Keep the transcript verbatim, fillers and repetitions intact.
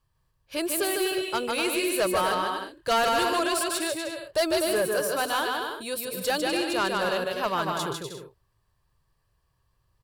ہندسٲنی انگریزی زبان کارنیوورس چھِ تٔمِس زٲژَس وَنان یُس جنگلی جانورن کھٮ۪وان چھُ۔